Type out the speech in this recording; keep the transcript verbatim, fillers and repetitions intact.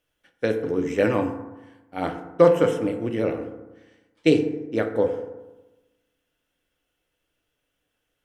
se svou ženou. A to, co jsi mi udělal, ty jako